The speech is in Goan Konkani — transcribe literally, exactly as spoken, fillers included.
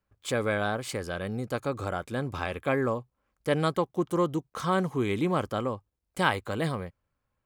रातच्या वेळार शेजाऱ्यांनी ताका घरांतल्यान भायर काडलो तेन्ना तो कुत्रो दुख्खान हुयेली मारतालो तें आयकलें हांवें.